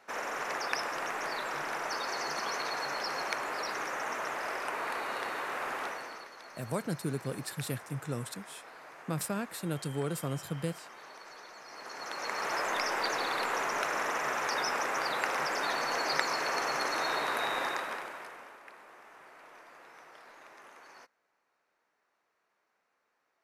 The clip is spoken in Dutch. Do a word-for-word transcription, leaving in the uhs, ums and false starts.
Er wordt natuurlijk wel iets gezegd in kloosters, maar vaak zijn dat de woorden van het gebed.